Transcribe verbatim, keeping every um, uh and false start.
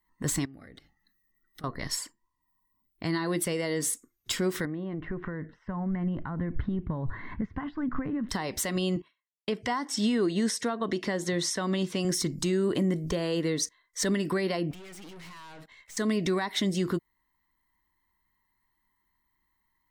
the same word, focus. And I would say that is true for me and true for so many other people, especially creative types. I mean, if that's you, you struggle because there's so many things to do in the day. There's so many great ideas that you have, so many directions you could